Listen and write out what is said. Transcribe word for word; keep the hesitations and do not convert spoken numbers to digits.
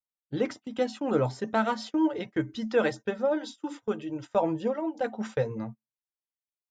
L'explication de leur séparation est que Peter Espevoll souffre d'une forme violente d'acouphènes.